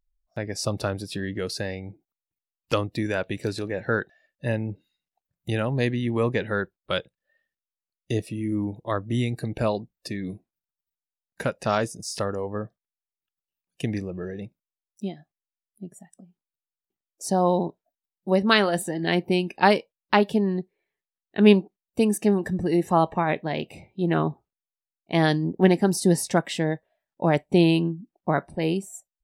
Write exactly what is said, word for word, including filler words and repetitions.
I guess sometimes it's your ego saying, don't do that because you'll get hurt. And, you know, maybe you will get hurt, but if you are being compelled to cut ties and start over, it can be liberating. Yeah, exactly. So with my lesson, I think I, I can, I mean, things can completely fall apart, like, you know, and when it comes to a structure or a thing or a place,